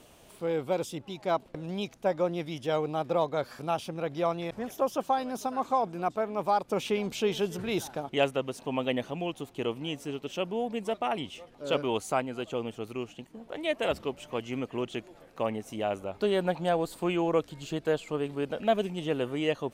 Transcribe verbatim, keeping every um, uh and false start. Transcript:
W wersji pick-up nikt tego nie widział na drogach w naszym regionie, więc to są fajne samochody, na pewno warto się im przyjrzeć z bliska. Jazda bez wspomagania hamulców, kierownicy, że to trzeba było umieć zapalić. Trzeba było sanie zaciągnąć, rozrusznik. No nie teraz, tylko przychodzimy, kluczyk, koniec i jazda. To jednak miało swój urok i dzisiaj też człowiek by nawet w niedzielę wyjechał,